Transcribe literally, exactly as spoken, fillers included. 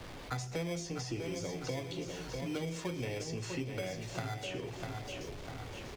As telas sensíveis ao toque não fornecem feedback tátil.